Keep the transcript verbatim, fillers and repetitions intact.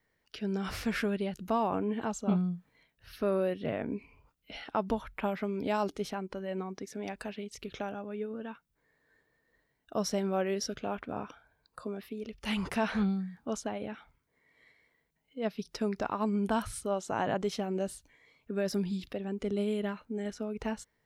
kunna försörja ett barn. Alltså, mm. för eh, abort har som, jag alltid känt att det är någonting som jag kanske inte skulle klara av att göra. Och sen var det ju såklart, vad kommer Filip tänka mm. och säga. Jag fick tungt att andas och så här, det kändes, jag började som hyperventilera när jag såg test.